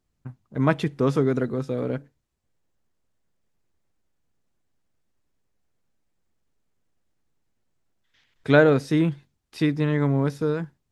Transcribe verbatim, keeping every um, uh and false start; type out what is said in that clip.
Es más chistoso que otra cosa ahora. Claro, sí, sí, tiene como eso.